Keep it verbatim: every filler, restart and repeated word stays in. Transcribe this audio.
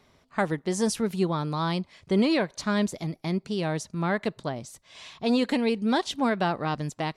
Harvard Business Review Online, The New York Times, and N P R's Marketplace. And you can read much more about Robin's background